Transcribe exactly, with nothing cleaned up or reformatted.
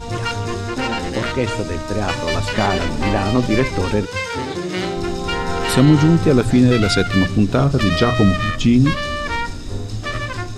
Orchestra del Teatro La Scala di Milano, direttore. Siamo giunti alla fine della settima puntata di Giacomo Puccini